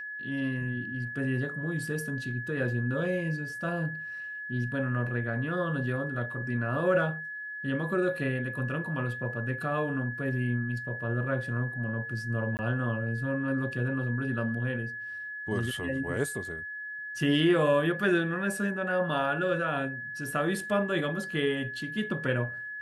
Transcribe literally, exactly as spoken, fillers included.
Eh, y pues y ella como, uy, ustedes están chiquitos y haciendo eso, están. Y bueno, nos regañó, nos llevó de la coordinadora. Y yo me acuerdo que le contaron como a los papás de cada uno, pues y mis papás le reaccionaron como, no, pues normal, no, eso no es lo que hacen los hombres y las mujeres. Y Por ella ahí, supuesto, o sea, sí, obvio, pues uno no está haciendo nada malo, o sea, se está avispando, digamos que chiquito, pero